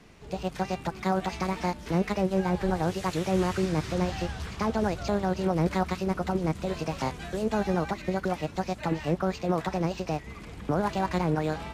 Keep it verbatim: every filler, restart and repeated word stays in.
でヘッドセット使おうとしたらさ、なんか電源ランプの表示が充電マークになってないし、スタンドの液晶表示もなんかおかしなことになってるしでさ、Windows の音出力をヘッドセットに変更しても音出ないしで、もうわけわからんのよ。